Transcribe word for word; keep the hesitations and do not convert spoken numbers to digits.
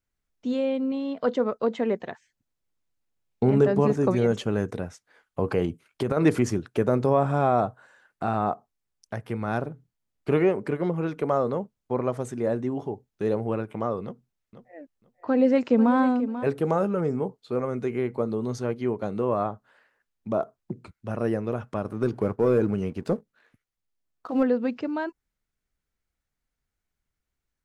Tiene ocho, ocho letras. Un Entonces deporte y tiene comienza. ocho letras. Ok. ¿Qué tan difícil? ¿Qué tanto vas a, a, a quemar? Creo que, creo que mejor el quemado, ¿no? Por la facilidad del dibujo. Deberíamos jugar al quemado, ¿no? ¿Cuál es el quemado? El quemado es lo mismo, solamente que cuando uno se va equivocando va, va, va rayando las partes del cuerpo del muñequito. ¿Cómo los voy quemando?